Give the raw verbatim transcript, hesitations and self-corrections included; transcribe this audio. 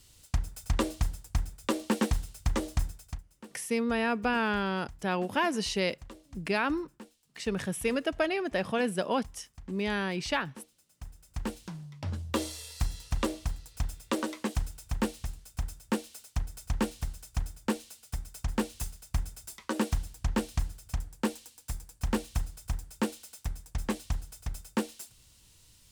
מקסים היה בתערוכה הזה שגם כשמכסים את הפנים, אתה יכול לזהות מי האישה.